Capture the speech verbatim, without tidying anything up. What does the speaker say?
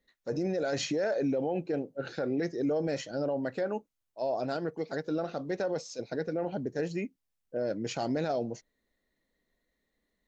فدي من الاشياء اللي ممكن خليت اللي هو ماشي، انا لو مكانه اه انا هعمل كل الحاجات اللي انا حبيتها، بس الحاجات اللي انا ما حبيتهاش دي آه، مش هعملها او مش